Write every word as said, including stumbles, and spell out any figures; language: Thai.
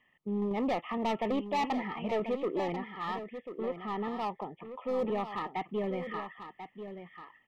งั้นเดี๋ยวทางเราจะรีบแก้ปัญหาให้เร็วที่สุดเลยนะคะลูกค้านั่งรอก่อนสักครู่เดียวค่ะแป๊บเดียวเลยค่ะแป๊บเดียวเลยค่ะ